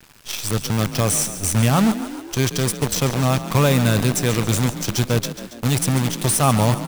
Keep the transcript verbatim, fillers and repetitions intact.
zaczyna czas zmian? Czy jeszcze jest potrzebna kolejna edycja, żeby znów przeczytać, no nie chcę mówić to samo,